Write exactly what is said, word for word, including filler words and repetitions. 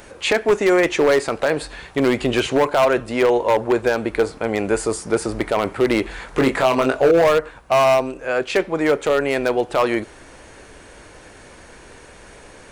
Check with your H O A. Sometimes, you know, you can just work out a deal uh, with them, because I mean this is this is becoming pretty pretty common. Or um, uh, check with your attorney, and they will tell you